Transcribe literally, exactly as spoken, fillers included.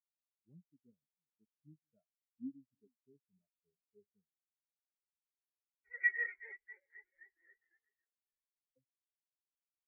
Once again, the cute guy needing to get close enough for a sure thing.